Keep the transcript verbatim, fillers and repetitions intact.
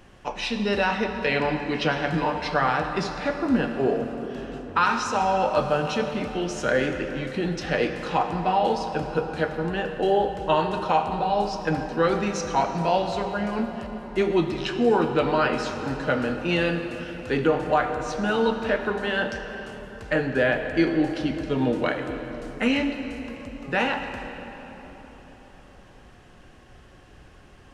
Option that I have found, which I have not tried, is peppermint oil. I saw a bunch of people say that you can take cotton balls and put peppermint oil on the cotton balls and throw these cotton balls around. It will deter the mice from coming in. They don't like the smell of peppermint, and that it will keep them away. And that